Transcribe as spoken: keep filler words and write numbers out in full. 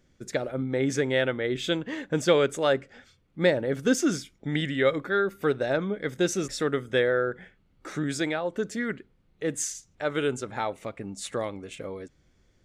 It's got amazing animation. And so it's like, man, if this is mediocre for them, if this is sort of their cruising altitude, it's evidence of how fucking strong the show is.